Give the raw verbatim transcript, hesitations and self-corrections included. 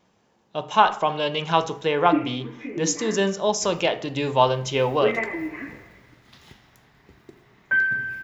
Apart from learning how to play rugby, the students also get to do volunteer work.